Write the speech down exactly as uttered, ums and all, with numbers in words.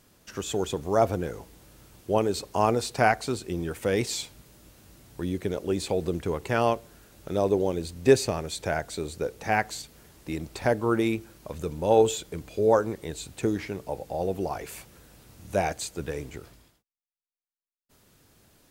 extra source of revenue. One is honest taxes in your face, where you can at least hold them to account. Another one is dishonest taxes that tax the integrity of the most important institution of all of life. That's the danger.